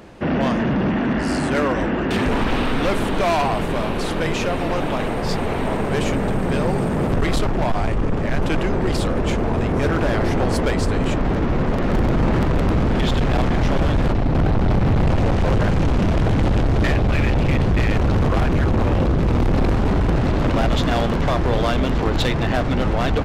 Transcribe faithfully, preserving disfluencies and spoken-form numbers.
one, zero. Liftoff of Space Shuttle Atlantis on a mission to build, resupply, and to do research on the International Space Station. Houston, now controlling. Program. Atlanta, Houston, roger, roll. Atlantis now in the proper alignment for its eight and a half minute wind.